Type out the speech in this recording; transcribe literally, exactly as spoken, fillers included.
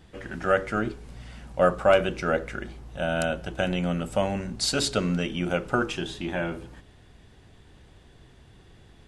directory or a private directory. Uh, depending on the phone system that you have purchased, you have